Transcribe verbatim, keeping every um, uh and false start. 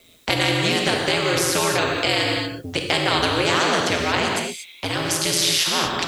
And I knew that they were sort of in the end of the reality, right? And I was just shocked.